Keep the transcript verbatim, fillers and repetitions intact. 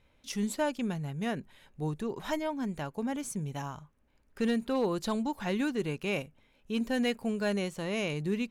준수하기만 하면 모두 환영한다고 말했습니다. 그는 또 정부 관료들에게 인터넷 공간에서의 누리